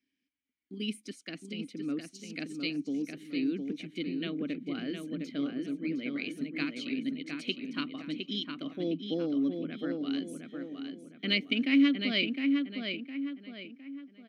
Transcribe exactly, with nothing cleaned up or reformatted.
least disgusting least to most disgusting bowls of food, but you didn't know what it was until it was a relay race and it got you, and then you had to take the top off and eat the whole bowl of whatever it was. And I think I had like, I had like, I had like,